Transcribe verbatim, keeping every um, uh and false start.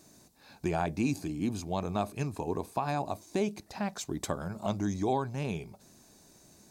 The I D thieves want enough info to file a fake tax return under your name.